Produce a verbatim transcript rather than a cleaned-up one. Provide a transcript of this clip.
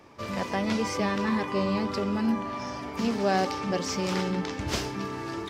Katanya di sana harganya cuman ini buat bersihin